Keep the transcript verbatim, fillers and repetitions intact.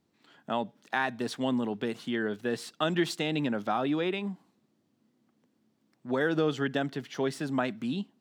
I'll add this one little bit here of this understanding and evaluating where those redemptive choices might be